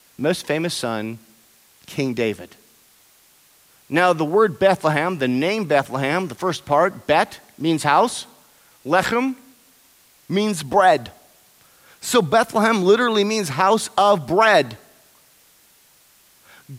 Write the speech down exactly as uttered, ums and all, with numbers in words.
most famous son, King David. Now, the word Bethlehem, the name Bethlehem, the first part, Bet means house, Lechem means bread. So Bethlehem literally means house of bread.